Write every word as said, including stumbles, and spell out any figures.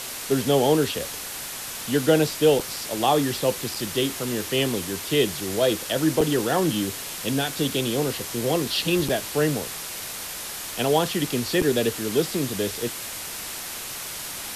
there's no ownership. You're going to still allow yourself to sedate from your family, your kids, your wife, everybody around you, and not take any ownership. We want to change that framework. And I want you to consider that if you're listening to this, it,